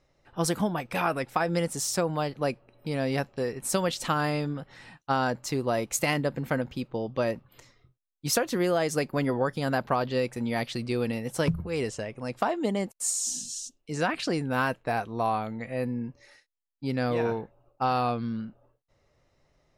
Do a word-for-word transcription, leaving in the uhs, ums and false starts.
I was like, oh my god, like five minutes is so much. Like, you know, you have to, it's so much time uh, to like stand up in front of people. But you start to realize, like, when you're working on that project and you're actually doing it, it's like, wait a second, like five minutes is actually not that long. And, you know, yeah. um,